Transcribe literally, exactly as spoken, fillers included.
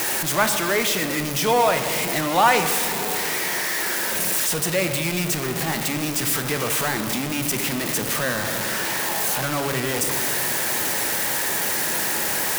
restoration and joy and life. So today, do you need to repent? Do you need to forgive a friend? Do you need to commit to prayer? I don't know what it is.